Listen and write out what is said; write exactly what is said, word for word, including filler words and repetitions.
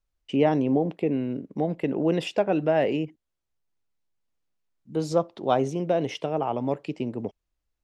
يعني ممكن ممكن ونشتغل بقى ايه. بالظبط، وعايزين بقى نشتغل على ماركتينج